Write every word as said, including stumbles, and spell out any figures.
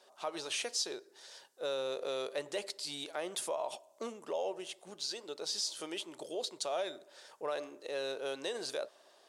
habe ich Schätze äh, entdeckt, die einfach unglaublich gut sind. Und das ist für mich einen großen Teil oder ein äh, nennenswert.